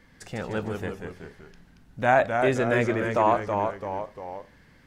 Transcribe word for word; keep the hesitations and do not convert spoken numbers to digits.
can't, can't live with, live it. with it. That, that is a negative, negative thought. thought, thought, thought.